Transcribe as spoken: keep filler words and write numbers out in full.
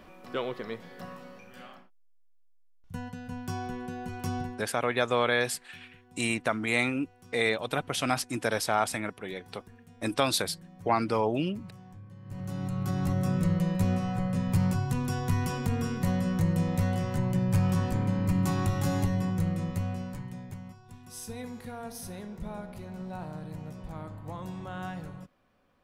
Don't look at me. Desarrolladores y también eh, otras personas interesadas en el proyecto. Entonces, cuando un Same car, same parking lot in the park one mile.